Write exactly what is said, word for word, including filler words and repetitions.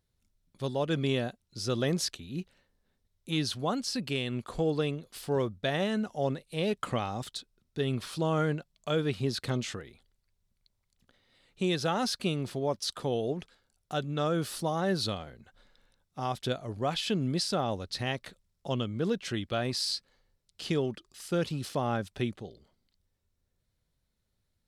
Volodymyr Zelensky is once again calling for a ban on aircraft being flown over his country. He is asking for what's called a no-fly zone after a Russian missile attack on a military base killed thirty-five people.